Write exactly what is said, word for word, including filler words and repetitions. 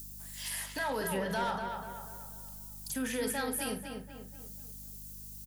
那我觉得就是像自己